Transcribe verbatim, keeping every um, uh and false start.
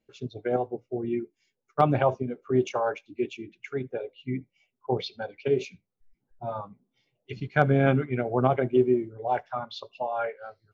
available for you from the health unit free of charge to get you to treat that acute course of medication. Um, if you come in, you know, we're not going to give you your lifetime supply of your